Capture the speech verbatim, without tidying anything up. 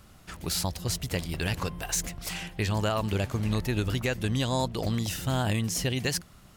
au centre hospitalier de la Côte Basque. Les gendarmes de la communauté de brigade de Mirande ont mis fin à une série d'escroqueries